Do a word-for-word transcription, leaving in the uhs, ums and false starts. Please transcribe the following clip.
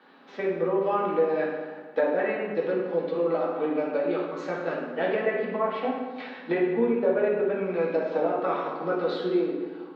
سندرومان لدبرن دبن كنترولا والبندرية خسرتا نجلكي باشا للجوري دبرن دبن دستلاتا حكومة سوري